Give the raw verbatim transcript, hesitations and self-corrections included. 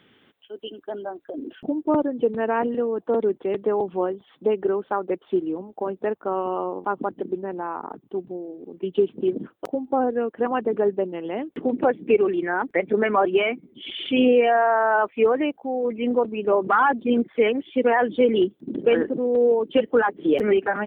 și din când în când. Cumpăr în general tărâțe de ovăz, de grâu sau de psyllium. Consider că fac foarte bine la tubul digestiv. Cumpăr cremă de gălbenele. Cumpăr spirulină pentru memorie și uh, fiole cu ginkgo biloba, ginseng și royal jelly pentru circulație.